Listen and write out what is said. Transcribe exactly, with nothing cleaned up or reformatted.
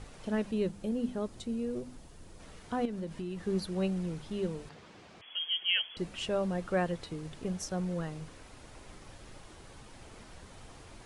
Can I be of any help to you? I am the bee whose wing you healed, to show my gratitude in some way.